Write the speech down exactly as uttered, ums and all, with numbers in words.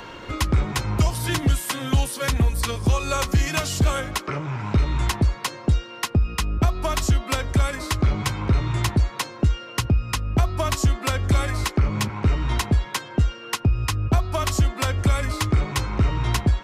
Doch sie müssen los, wenn unsere Roller wieder schreien. Apache bleibt gleich. Apache bleibt gleich. Apache bleibt gleich.